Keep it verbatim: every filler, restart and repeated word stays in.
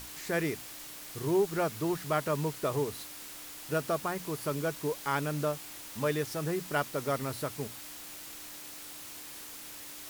शरीर रोग र दोषबाट मुक्त होस् र तपाईँको सङ्गतको आनन्द मैले सधैँ प्राप्त गर्न सकूँ।